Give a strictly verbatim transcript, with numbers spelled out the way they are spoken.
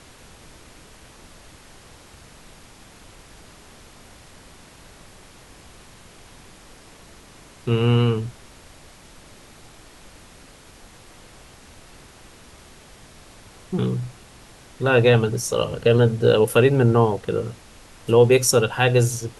امم. امم. لا، جامد الصراحة، جامد وفريد من نوعه كده، اللي هو بيكسر الحاجز